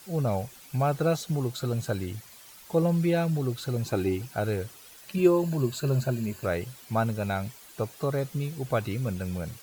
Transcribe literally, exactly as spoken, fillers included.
उनाव माद्रास मुलुगसोलोंसालि, कलम्बिया मुलुगसोलोंसालि आरो कीअ' मुलुगसोलोंसालिनिफ्राय मानगोनां डक्टरेटनि उपाधि मोनदोंमोन।